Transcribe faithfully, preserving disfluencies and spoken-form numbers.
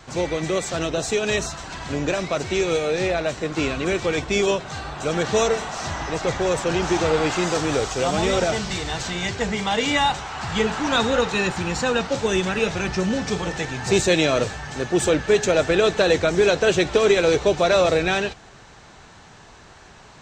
Con dos anotaciones en un gran partido de a la Argentina. A nivel colectivo, lo mejor en estos Juegos Olímpicos de Beijing dos mil ocho. La, la maniobra argentina, sí. Este es Di María y el Kun Agüero que define. Se habla poco de Di María, pero ha hecho mucho por este equipo. Sí, señor. Le puso el pecho a la pelota, le cambió la trayectoria, lo dejó parado a Renan.